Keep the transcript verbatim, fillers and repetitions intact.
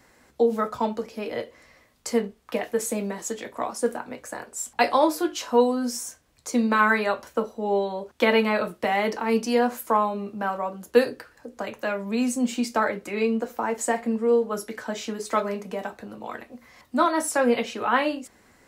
overcomplicate it to get the same message across, if that makes sense. I also chose to marry up the whole getting out of bed idea from Mel Robbins' book. Like, the reason she started doing the five second rule was because she was struggling to get up in the morning. Not necessarily an issue I